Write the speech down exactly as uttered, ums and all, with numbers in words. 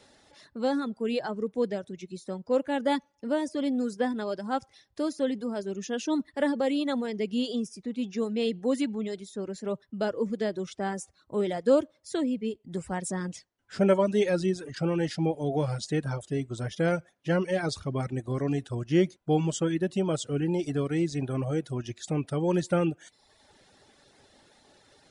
و همکاری اروپا در توجیکستان کار کرده و سال نوزده نود و هفت تا سال دو هزار و شش رهبری نمایندگی انستیتوت جامعه باز بنیاد سوروس را بر عهده داشته است. عائله‌دار، صاحب دو فرزند. شنونده عزیز، چنان شما آگاه هستید هفته گذشته جمعی از خبرنگاران تاجیک با مساعدت مسئولین اداره زندانهای تاجیکستان توانستند